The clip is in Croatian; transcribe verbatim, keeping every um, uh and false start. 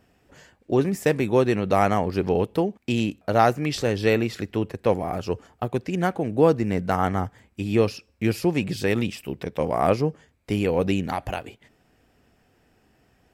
Uzmi sebi godinu dana u životu i razmišljaj želiš li tu tetovažu. Ako ti nakon godine dana i još, još uvijek želiš tu tetovažu, ti je odi i napravi.